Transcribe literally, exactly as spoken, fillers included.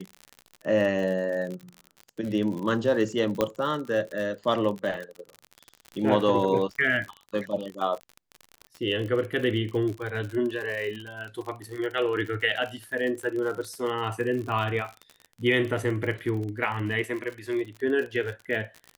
Eh, quindi mangiare sì è importante, eh, farlo bene però, in certo, modo perché... e variegato. Sì, anche perché devi comunque raggiungere il tuo fabbisogno calorico che, a differenza di una persona sedentaria, diventa sempre più grande, hai sempre bisogno di più energia perché